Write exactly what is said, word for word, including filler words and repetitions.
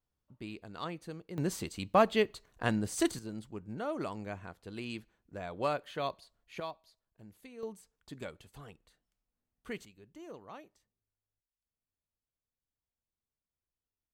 be an item in the city budget, and the citizens would no longer have to leave their workshops, shops, and fields to go to fight. Pretty good deal, right?